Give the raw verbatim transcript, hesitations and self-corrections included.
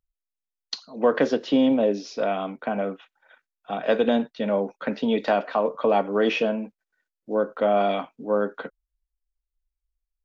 work as a team is um, kind of uh, evident. You know, continue to have co collaboration, work, uh, work